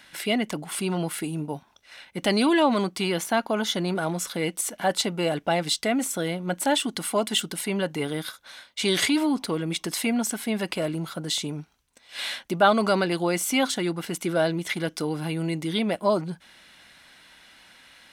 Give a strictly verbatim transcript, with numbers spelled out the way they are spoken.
אפיין את הגופים המופיעים בו. את הניהול האומנותי עשה כל השנים עמוס חץ, עד שב-אלפיים ושתים עשרה מצא שותפות ושותפים לדרך, שהרחיבו אותו למשתתפים נוספים וקהלים חדשים. דיברנו גם על אירועי שיח שהיו בפסטיבל מתחילתו, והיו נדירים מאוד.